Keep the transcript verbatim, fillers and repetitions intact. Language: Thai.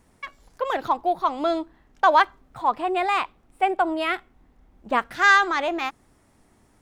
ก็เหมือนของกูของมึงแต่ว่าขอแค่นี้แหละเส้นตรงเนี้ยอย่าข้ามมาได้ไหม